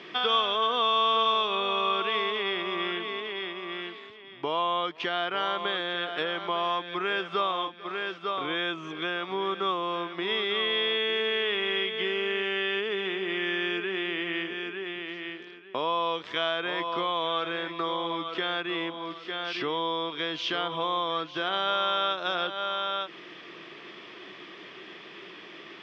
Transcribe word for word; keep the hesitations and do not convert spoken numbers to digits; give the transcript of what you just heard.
داریم با کرم امام رضا رزقمونو میگیریم. آخر کار نوکریم شوق شهادت